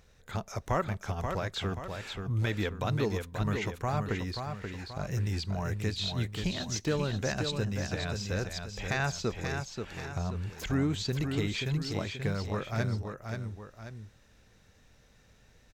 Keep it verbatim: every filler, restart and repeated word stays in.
co- apartment co- complex, complex or, or maybe a bundle maybe of a bundle commercial of properties, properties uh, in these markets, in these you can you still can invest still in these assets, assets passively, passively um, through syndications, through syndications like uh, where I'm, where I'm, where I'm